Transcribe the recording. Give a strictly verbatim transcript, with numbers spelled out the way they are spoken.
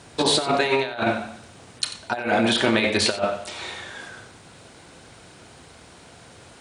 something, uh, I don't know, I'm just going to make this up.